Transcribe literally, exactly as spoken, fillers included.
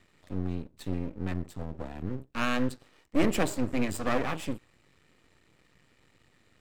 for me to mentor them. And the interesting thing is that I actually